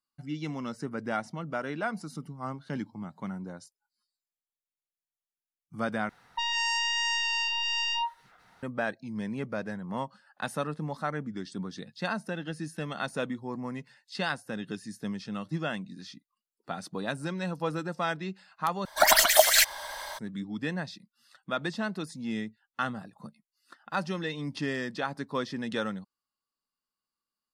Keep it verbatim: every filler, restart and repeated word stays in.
تهویه مناسب و دستمال برای لمس سطوح هم خیلی کمک کننده است. و در بر ایمنی بدن ما اثرات مخربی داشته باشه، چه از طریق سیستم عصبی هورمونی، چه از طریق سیستم شناختی و انگیزشی. پس باید ضمن حفاظت فردی هوا بیهوده نشیم و به چند توصیه عمل کنیم، از جمله اینکه جهت کاهش نگرانی